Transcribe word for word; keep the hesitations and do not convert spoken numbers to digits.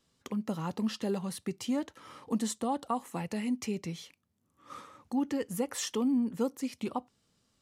und Beratungsstelle hospitiert und ist dort auch weiterhin tätig. Gute sechs Stunden wird sich die Ob